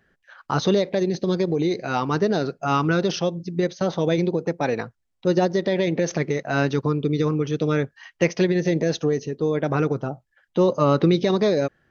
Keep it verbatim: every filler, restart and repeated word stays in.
আসলে একটা জিনিস তোমাকে বলি, আহ, আমাদের না, আহ, আমরা হয়তো সব যে ব্যবসা সবাই কিন্তু করতে পারে না। তো যার যেটা একটা ইন্টারেস্ট থাকে, আহ, যখন তুমি যখন বলছো তোমার টেক্সটাইল বিজনেসে ইন্টারেস্ট রয়েছে, তো এটা ভালো কথা। তো আহ, তুমি কি আমাকে